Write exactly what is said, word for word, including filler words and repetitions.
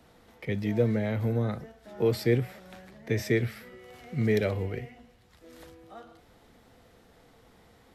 ਕਿ ਜਿਹਦਾ ਮੈਂ ਹੋਵਾਂ ਉਹ ਸਿਰਫ ਤੇ ਸਿਰਫ ਮੇਰਾ ਹੋਵੇ।